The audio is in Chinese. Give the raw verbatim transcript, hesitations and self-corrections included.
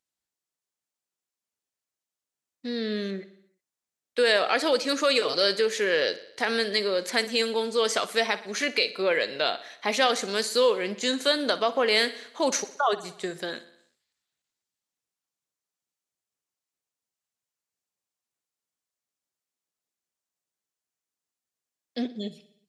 嗯，对，而且我听说有的就是他们那个餐厅工作小费还不是给个人的，还是要什么所有人均分的，包括连后厨都要均分。嗯嗯。